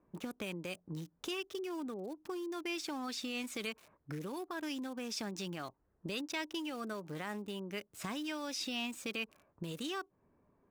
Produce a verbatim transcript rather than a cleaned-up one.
拠点で日系企業のオープンイノベーションを支援するグローバルイノベーション事業、ベンチャー企業のブランディング・採用を支援するメディア